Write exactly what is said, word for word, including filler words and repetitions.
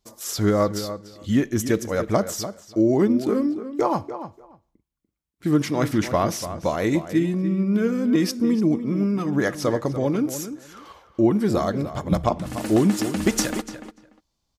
hört, hier ist jetzt euer Platz und ähm, ja, wir wünschen euch viel Spaß bei den äh, nächsten Minuten React Server Components und wir sagen Papp und bitte.